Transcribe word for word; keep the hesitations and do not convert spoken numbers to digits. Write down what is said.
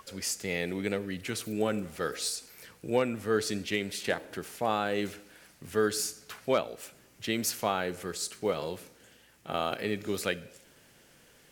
As we stand, we're going to read just one verse. One verse in James chapter five, verse twelve. James five, verse twelve. Uh, and it goes like,